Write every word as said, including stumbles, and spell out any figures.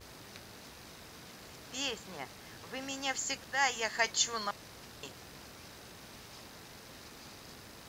Песня «Вы меня всегда, я хочу на...»